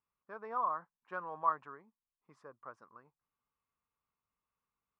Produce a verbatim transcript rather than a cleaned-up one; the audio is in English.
"There they are, General Marjorie," he said presently.